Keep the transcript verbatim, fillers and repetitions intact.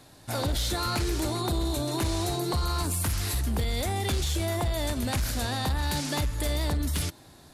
Oşan bulmaz birinchi muhabbatim